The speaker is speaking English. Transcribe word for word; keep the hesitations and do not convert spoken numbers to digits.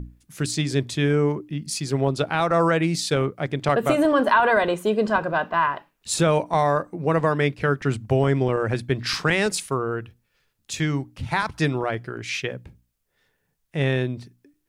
for season two. Season one's out already, so I can talk but about... But season one's out already, so you can talk about that. So our one of our main characters, Boimler, has been transferred to Captain Riker's ship. And